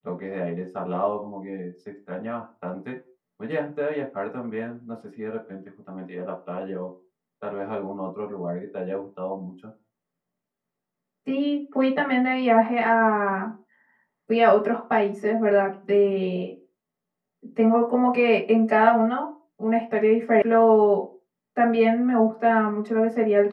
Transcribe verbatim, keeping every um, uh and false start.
toques de aire salado, como que se extraña bastante. Oye, antes de viajar también, no sé si de repente justamente ir a la playa o tal vez algún otro lugar que te haya gustado mucho. Sí, fui también de viaje a, fui a otros países, ¿verdad? De, tengo como que en cada uno una historia diferente. Lo, también me gusta mucho lo que sería el